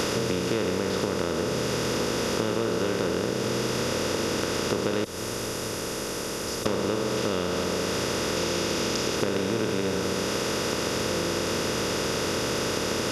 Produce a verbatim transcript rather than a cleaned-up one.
नीचे एलिमेंट्स को हटा दें तो हमारे पास रिजल्ट आ जाएगा। तो पहले इसका मतलब पहले यूँ लिख लिया